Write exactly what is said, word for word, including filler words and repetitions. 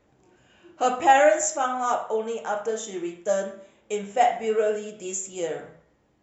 Her parents found out only after she returned in February this year